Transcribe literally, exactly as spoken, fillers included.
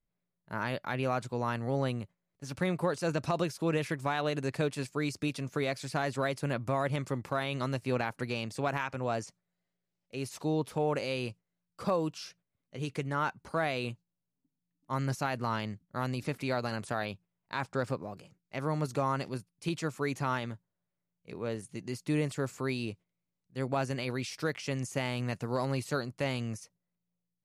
uh, ideological line ruling. The Supreme Court says the public school district violated the coach's free speech and free exercise rights when it barred him from praying on the field after games. So what happened was a school told a coach that he could not pray on the sideline, or on the fifty-yard line, I'm sorry, after a football game. Everyone was gone. It was teacher-free time. It was the, the students were free. There wasn't a restriction saying that there were only certain things